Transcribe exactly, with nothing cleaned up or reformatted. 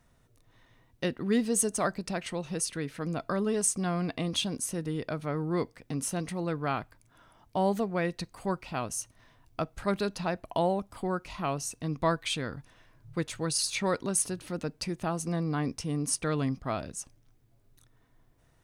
It revisits architectural history from the earliest known ancient city of Uruk in central Iraq, all the way to Cork House, a prototype all-cork house in Berkshire, which was shortlisted for the two thousand nineteen Sterling Prize.